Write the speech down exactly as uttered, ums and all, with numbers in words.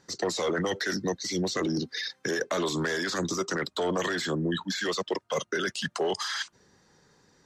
responsable no, que no quisimos salir eh, a los medios antes de tener toda una revisión muy juiciosa por parte del equipo